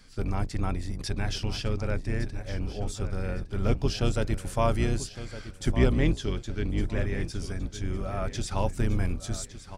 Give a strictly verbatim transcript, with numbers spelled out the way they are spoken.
The nineteen nineties international show that I did, and also the, the local shows I did for five years, to be a mentor to the new gladiators and to uh, just help them and just